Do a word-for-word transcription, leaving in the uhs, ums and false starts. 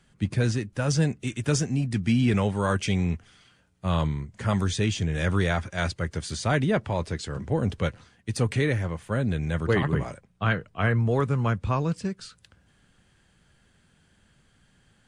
because it doesn't it doesn't need to be an overarching um, conversation in every af- aspect of society. Yeah, politics are important, but it's okay to have a friend and never wait, talk wait. about it. I, I'm more than my politics?